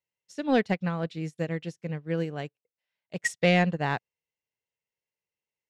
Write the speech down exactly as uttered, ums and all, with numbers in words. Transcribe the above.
similar technologies that are just gonna really, like, expand that